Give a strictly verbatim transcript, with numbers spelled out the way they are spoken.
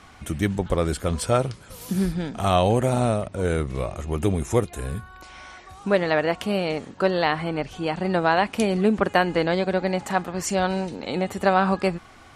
Tu tiempo para descansar, uh-huh. ahora eh, has vuelto muy fuerte, ¿eh? Bueno, la verdad es que con las energías renovadas, que es lo importante, ¿no? Yo creo que en esta profesión, en este trabajo que es